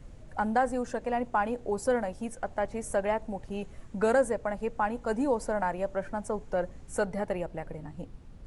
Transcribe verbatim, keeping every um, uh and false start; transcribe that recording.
अंदाज येऊ शकेल आणि पाणी ओसरणं हीच आताची सगळ्यात मोठी गरज आहे, पण हे पाणी कधी ओसरणार या प्रश्नाचं उत्तर सध्या तरी आपल्याकडे नाही.